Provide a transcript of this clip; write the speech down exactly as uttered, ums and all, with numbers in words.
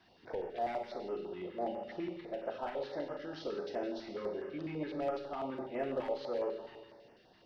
Cold, absolutely. It won't peak at the highest temperature, so the tenants can go, their heating is not as common, and also